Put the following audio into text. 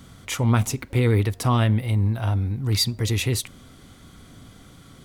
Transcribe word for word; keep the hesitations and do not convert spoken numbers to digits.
traumatic period of time in um, recent British history.